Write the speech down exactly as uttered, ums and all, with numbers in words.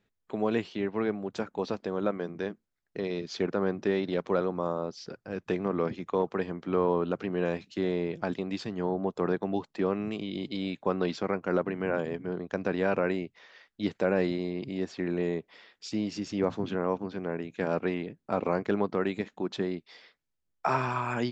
cómo elegir porque muchas cosas tengo en la mente. Eh, ciertamente iría por algo más eh, tecnológico. Por ejemplo, la primera vez que alguien diseñó un motor de combustión y, y cuando hizo arrancar la primera vez, me, me encantaría agarrar y, y estar ahí y decirle, sí, sí, sí, va a funcionar, va a funcionar y que agarre y arranque el motor y que escuche y, ah,